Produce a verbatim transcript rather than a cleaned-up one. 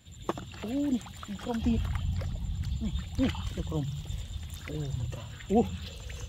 โอ้นี่มีกลมตีนี่นี่เจ้ากลมโอ้มันกาโอ้